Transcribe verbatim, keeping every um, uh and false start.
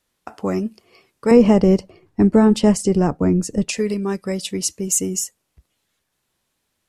Lapwing, grey-headed and brown-chested lapwings are truly migratory species.